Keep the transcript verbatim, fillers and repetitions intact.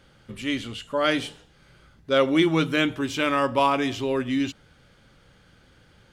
of Jesus Christ, that we would then present our bodies, Lord, used